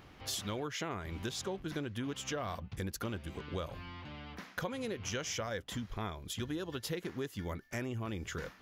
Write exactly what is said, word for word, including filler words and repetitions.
Snow or shine, this scope is going to do its job, and it's going to do it well. Coming in at just shy of two pounds, you'll be able to take it with you on any hunting trip.